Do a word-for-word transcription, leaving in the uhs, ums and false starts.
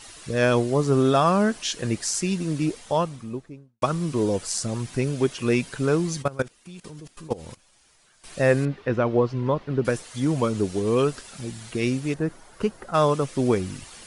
There was a large and exceedingly odd-looking bundle of something which lay close by my feet on the floor, and as I was not in the best humour in the world, I gave it a kick out of the way.